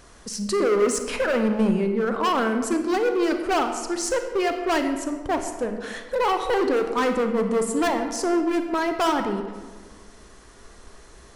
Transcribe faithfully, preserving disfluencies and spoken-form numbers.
Just do is carry me in your arms and lay me across, or set me upright in some postern, and I'll hold her either with this lance or with my body.